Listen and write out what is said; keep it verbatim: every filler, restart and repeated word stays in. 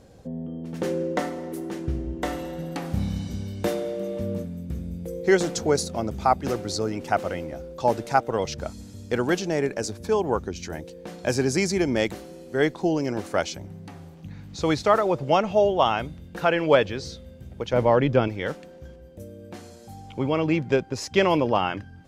Here's a twist on the popular Brazilian caipirinha, called the caipirosca. It originated as a field worker's drink, as it is easy to make, very cooling and refreshing. So we start out with one whole lime, cut in wedges, which I've already done here. We want to leave the, the skin on the lime